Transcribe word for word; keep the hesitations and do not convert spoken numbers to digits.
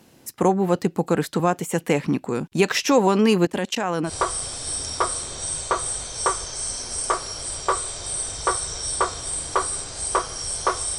спробувати покористуватися технікою. Якщо вони витрачали на